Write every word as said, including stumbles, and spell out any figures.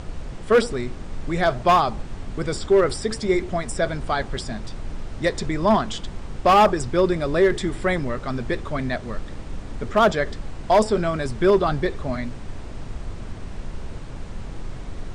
Firstly, we have Bob with a score of sixty-eight point seven five percent. Yet to be launched, Bob is building a Layer two framework on the Bitcoin network. The project, also known as Build on Bitcoin,